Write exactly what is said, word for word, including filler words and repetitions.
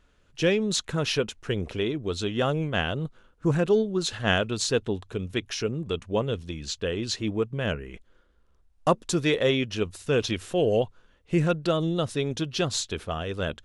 James Cushat Prinkley was a young man who had always had a settled conviction that one of these days he would marry. Up to the age of thirty-four, he had done nothing to justify that